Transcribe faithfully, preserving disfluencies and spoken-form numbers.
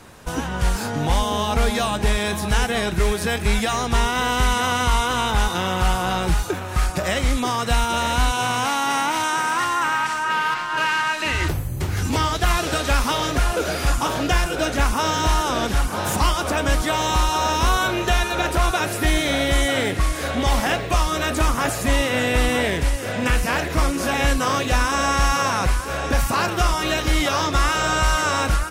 ما رو یادت نره روز قیامت ای مادر. مادر دو جهان آن در دو جهان فاطمه جان دل به تو بستی محبان تو هستی نظر کن ز عنایت به فردای قیامت.